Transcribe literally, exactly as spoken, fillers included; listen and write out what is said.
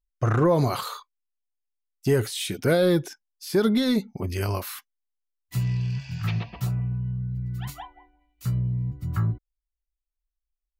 Промах. Текст читает Сергей Уделов.